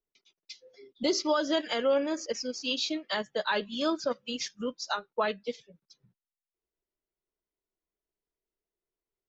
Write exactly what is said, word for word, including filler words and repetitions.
This was an erroneous association as the ideals of these groups are quite different.